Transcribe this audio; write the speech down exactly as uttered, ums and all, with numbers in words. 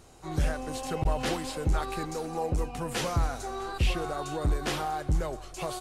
happens to my voice and I can no longer provide. Should I run and hide? No. Hustle